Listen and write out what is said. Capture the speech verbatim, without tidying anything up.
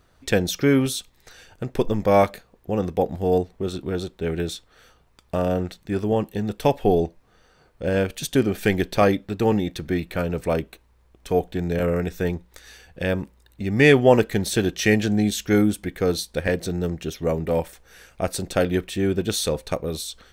ten screws and put them back, one in the bottom hole, where's it, where's it, there it is, and the other one in the top hole. Uh, just do them finger tight, they don't need to be kind of like torqued in there or anything. Um, you may want to consider changing these screws because the heads in them just round off. That's entirely up to you, they're just self-tappers,